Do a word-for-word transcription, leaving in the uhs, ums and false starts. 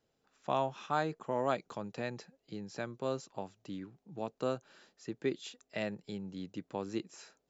found high chloride content in samples of the water seepage and in the deposits